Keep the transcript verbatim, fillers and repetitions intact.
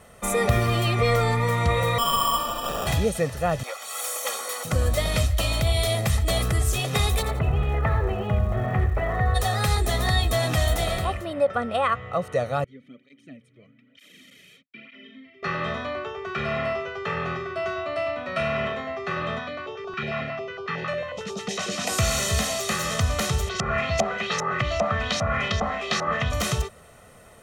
Wir sind Radio. Hackminute on Air auf der Radiofabrik Salzburg.